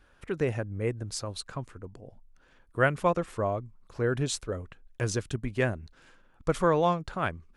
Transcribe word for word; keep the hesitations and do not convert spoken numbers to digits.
After they had made themselves comfortable, Grandfather Frog cleared his throat as if to begin, but for a long time